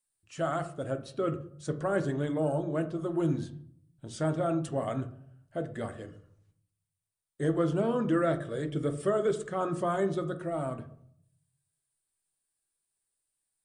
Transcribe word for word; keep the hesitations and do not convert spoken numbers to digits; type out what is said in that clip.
Chaff that had stood surprisingly long went to the winds, and Saint Antoine had got him. It was known directly to the furthest confines of the crowd.